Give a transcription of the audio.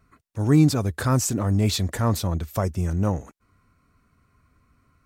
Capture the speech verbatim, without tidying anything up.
Marines are the constant our nation counts on to fight the unknown.